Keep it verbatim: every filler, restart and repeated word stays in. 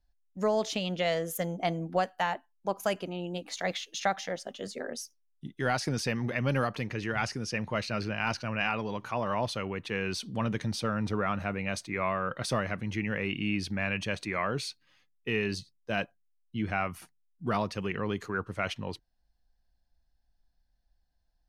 role changes and, and what that looks like in a unique stri- structure such as yours. You're asking the same, I'm interrupting because you're asking the same question I was going to ask, and I'm going to add a little color also, which is one of the concerns around having S D R, sorry, having junior A Es manage S D Rs is that you have relatively early career professionals